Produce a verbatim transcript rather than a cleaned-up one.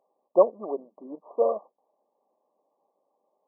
Don't you indeed, sir?